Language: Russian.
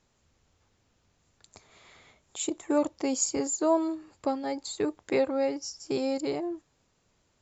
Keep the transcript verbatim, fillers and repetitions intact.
четвертый сезон пацанок первая серия